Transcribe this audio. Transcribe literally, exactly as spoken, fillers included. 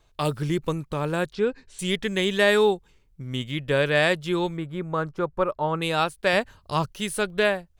अगली पंगताला च सीट नेईं लैएओ। मिगी डर ऐ जे ओह् मिगी मंच उप्पर औने आस्तै आखी सकदा ऐ।